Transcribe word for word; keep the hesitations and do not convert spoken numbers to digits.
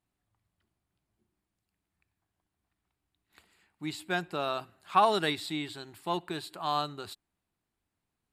We spent the holiday season focused on the